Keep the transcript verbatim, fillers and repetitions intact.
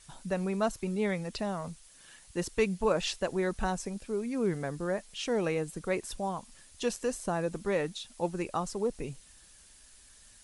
Then we must be nearing the town. This big bush that we are passing through, you remember it, surely, as the great swamp, just this side of the bridge, over the Ossawippi."